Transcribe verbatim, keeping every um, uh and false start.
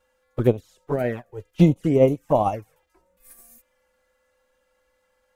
We're going to spray it with G T eighty-five.